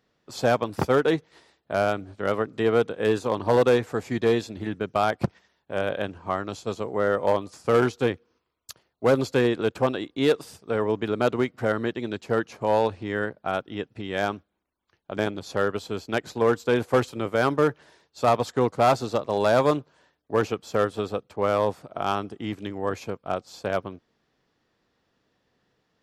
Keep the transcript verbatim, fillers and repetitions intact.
seven thirty. Um, the Reverend David is on holiday for a few days, and he'll be back uh, in harness, as it were, on Thursday. Wednesday, the twenty-eighth, there will be the midweek prayer meeting in the church hall here at eight p.m. And then the services. Next Lord's Day, the first of November, Sabbath school classes at eleven, worship services at twelve, and evening worship at seven.